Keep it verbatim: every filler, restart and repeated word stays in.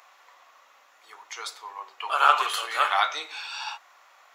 je učestvovalo, da to radi, to da? radi.